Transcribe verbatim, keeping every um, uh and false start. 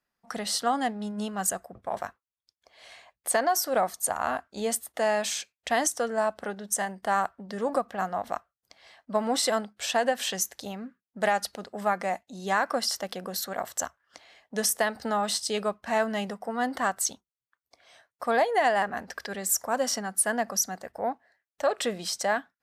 określone minima zakupowe. Cena surowca jest też często dla producenta drugoplanowa, bo musi on przede wszystkim brać pod uwagę jakość takiego surowca, dostępność jego pełnej dokumentacji. Kolejny element, który składa się na cenę kosmetyku, to oczywiście